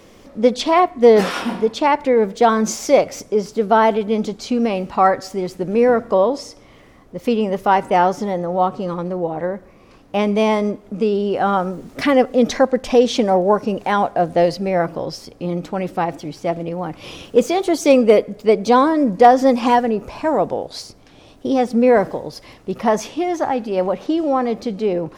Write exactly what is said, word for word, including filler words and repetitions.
The, chap- the, the chapter of John six is divided into two main parts. There's the miracles, the feeding of the five thousand and the walking on the water, and then the um, kind of interpretation or working out of those miracles in twenty-five through seventy-one. It's interesting that, that John doesn't have any parables. He has miracles because his idea, what he wanted to do,